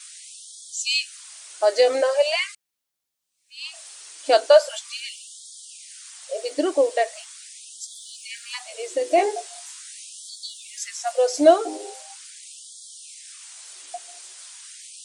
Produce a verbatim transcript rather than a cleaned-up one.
सी हजम नहेले डी क्षत सृष्टि ए भितर कोटा ठीक तीस सेकेंड शेष प्रश्न